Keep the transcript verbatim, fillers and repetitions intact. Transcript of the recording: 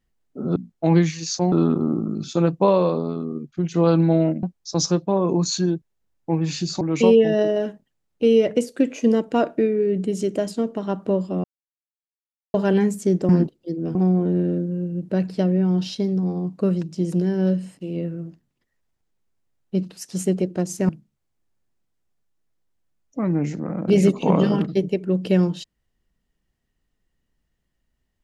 euh, enrichissant. Euh, ce n'est pas euh, culturellement, ça ne serait pas aussi enrichissant le Et, Japon. euh, et est-ce que tu n'as pas eu d'hésitation par rapport à, par rapport à l'incident deux mille vingt euh, bah, qu'il y a eu en Chine en covid dix-neuf et, euh, et tout ce qui s'était passé, Ouais, mais je, les je crois. étudiants qui étaient bloqués en Chine?